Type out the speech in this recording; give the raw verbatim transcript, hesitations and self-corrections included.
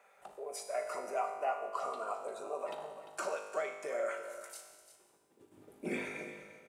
Once that comes out, that will come out. There's another clip right there.